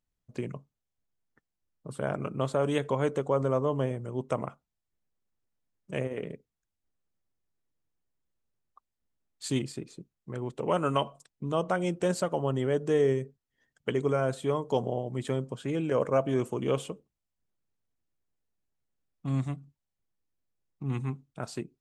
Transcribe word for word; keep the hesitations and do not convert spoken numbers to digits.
Tino. O sea, no, no sabría escogerte cuál de las dos me, me gusta más. Eh, sí, sí, sí, me gusta. Bueno, no, no tan intensa como a nivel de película de acción como Misión Imposible o Rápido y Furioso. Ujú, ujú, así.